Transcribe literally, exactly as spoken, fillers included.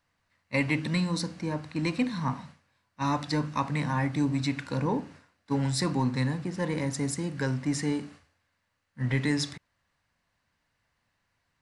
Edit नहीं हो सकती आपकी। लेकिन हाँ, आप जब अपने आरटीओ विजिट करो तो उनसे बोल देना कि सर ऐसे ऐसे गलती से डिटेल्स